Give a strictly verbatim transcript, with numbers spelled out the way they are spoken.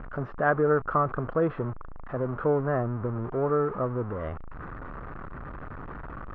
constabular contemplation had until then been the order of the day.